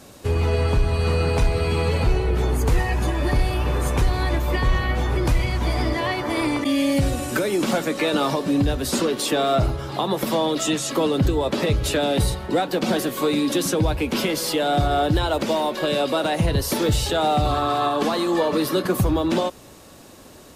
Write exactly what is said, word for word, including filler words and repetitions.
Girl, you perfect and I hope you never switch up. On my phone just scrolling through our pictures. Wrapped a present for you just so I could kiss ya. Not a ball player but I hit a switch up. Why you always looking for my mo